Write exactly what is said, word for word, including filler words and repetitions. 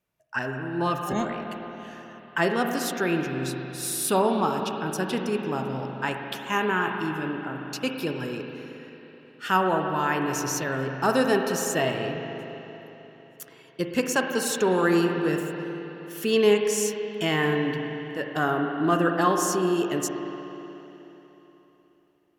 I love The Break. I love The Strangers so much on such a deep level, I cannot even articulate how or why necessarily, other than to say it picks up the story with Phoenix and the, um, Mother Elsie and